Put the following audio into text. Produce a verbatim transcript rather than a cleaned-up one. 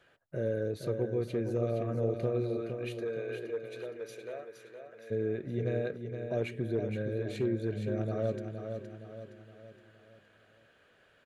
E, Sagopa Ceza hani o tarz işte rapçiler mesela e, yine aşk üzerine şey üzerine yani hayat